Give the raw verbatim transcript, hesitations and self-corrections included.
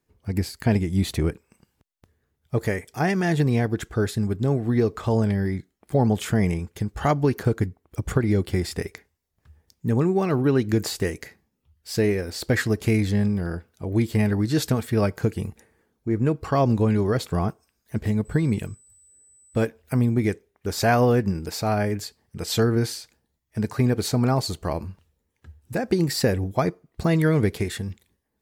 I guess, kind of get used to it. Okay, I imagine the average person with no real culinary formal training can probably cook a, a pretty okay steak. Now, when we want a really good steak, say a special occasion or a weekend, or we just don't feel like cooking, we have no problem going to a restaurant and paying a premium. But, I mean, we get the salad and the sides, and the service, and the cleanup is someone else's problem. That being said, why plan your own vacation?